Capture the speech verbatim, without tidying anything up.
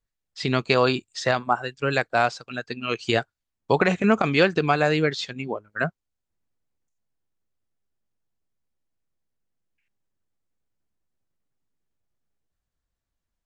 sino que hoy sea más dentro de la casa con la tecnología. ¿Vos crees que no cambió el tema de la diversión igual, verdad?